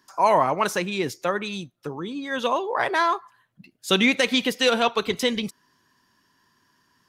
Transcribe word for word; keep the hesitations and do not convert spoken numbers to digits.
or I want to say he is thirty-three years old right now. So do you think he can still help a contending?